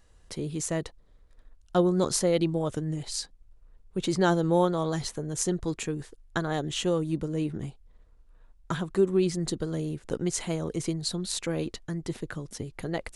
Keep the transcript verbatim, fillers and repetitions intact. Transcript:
he said. "I will not say any more than this, which is neither more nor less than the simple truth, and I am sure you believe me. I have good reason to believe that Miss Hale is in some strait and difficulty connected